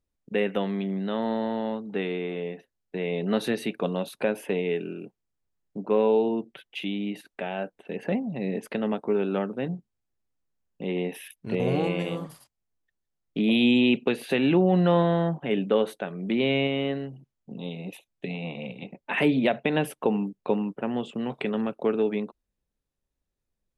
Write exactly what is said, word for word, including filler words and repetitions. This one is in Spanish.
de dominó, de, este, no sé si conozcas el Goat, Cheese, Cat, ese, eh, es que no me acuerdo el orden. No, Este, no. y pues el uno, el dos también. Este, ay, apenas com- compramos uno que no me acuerdo bien